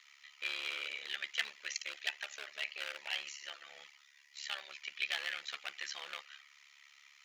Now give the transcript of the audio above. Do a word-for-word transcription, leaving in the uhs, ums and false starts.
e lo mettiamo in queste piattaforme che ormai si sono, si sono moltiplicate, non so quante sono,